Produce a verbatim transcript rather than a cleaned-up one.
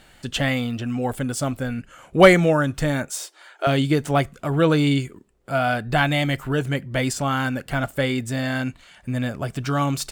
to change and morph into something way more intense. Uh, you get to like a really uh, dynamic rhythmic bass line that kind of fades in, and then it, like the drums